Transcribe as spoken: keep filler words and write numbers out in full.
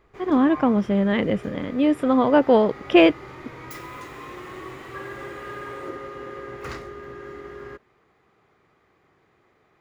そういうのはあるかもしれないですね。ニュースの方がこうけ